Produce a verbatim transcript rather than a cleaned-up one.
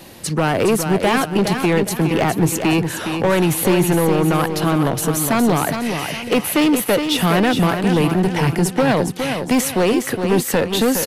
rays without interference from the atmosphere or any seasonal or nighttime loss of sunlight. It seems that China might be leading the pack as well. This week, researchers